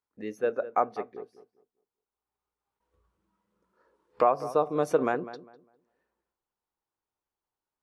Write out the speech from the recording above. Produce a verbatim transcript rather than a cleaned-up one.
These are the objectives. Process of measurement.